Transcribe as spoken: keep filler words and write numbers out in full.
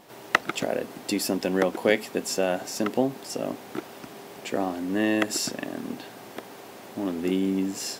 try to do something real quick that's uh, simple. So drawing this and one of these.